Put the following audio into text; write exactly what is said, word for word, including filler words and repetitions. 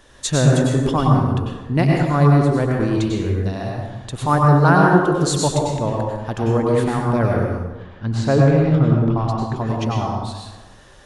Turn to the pinewood, neck high with redweed here and there, to find the landlord of the Spotted Dog had already found Beryl, and so came home past the College Arms.